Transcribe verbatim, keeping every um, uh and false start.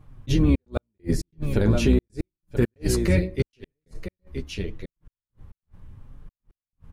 origini irlandesi, francesi, tedesche e ceche. E ceche.